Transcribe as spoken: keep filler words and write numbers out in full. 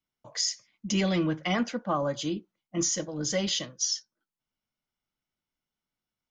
books dealing with anthropology and civilizations.